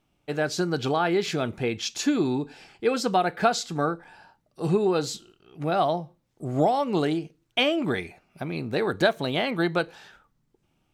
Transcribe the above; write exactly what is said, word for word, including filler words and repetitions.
that's in the July issue on page two. It was about a customer who was, well, wrongly angry. I mean, they were definitely angry, but